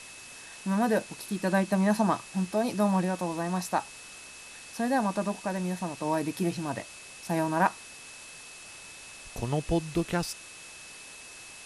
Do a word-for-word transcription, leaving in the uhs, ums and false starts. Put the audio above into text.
今までお聞きいただいた皆様、本当にどうもありがとうございました。それではまたどこかで皆様とお会いできる日まで。さようなら。このポッドキャスト